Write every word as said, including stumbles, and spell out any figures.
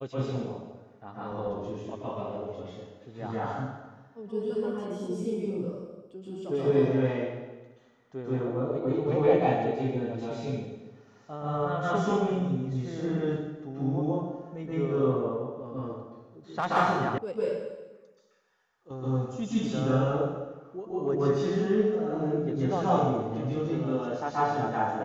二期送我，然后就去报考了研究生，是这样。我觉得还挺幸运的，就是对对对，对我我我也感觉这个比较幸运。呃，那说明你你是读那个呃莎士比亚。对。呃，具体的我我我其实呃也知道你研究这个莎士比亚